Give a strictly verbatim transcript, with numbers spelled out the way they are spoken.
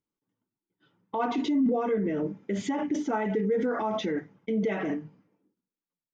Otterton Water Mill is set beside the River Otter in Devon.